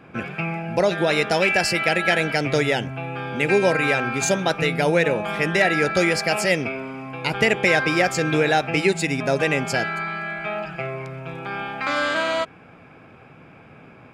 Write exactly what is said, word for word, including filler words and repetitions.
Broadway eta hogeita sei karrikaren kantoian, negu gorrian gizon batek gauero jendeari otoi eskatzen, aterpea bilatzen duela bilutzirik daudenentzat.